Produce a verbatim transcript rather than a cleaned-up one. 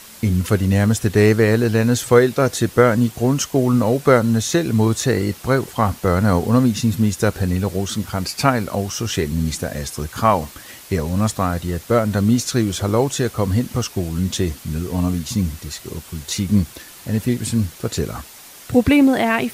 Inden for de nærmeste dage vil alle landets forældre til børn i grundskolen og børnene selv modtage et brev fra børne- og undervisningsminister Pernille Rosenkrantz-Theil og socialminister Astrid Krag. Her understreger de, at børn, der mistrives, har lov til at komme hen på skolen til nødundervisning. Det skriver Politiken. Anne Philipsen fortæller. Problemet er